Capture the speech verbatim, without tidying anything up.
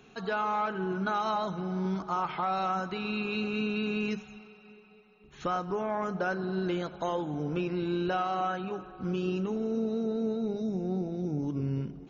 جعلناهم أحاديث فبعدا لقوم لا يؤمنون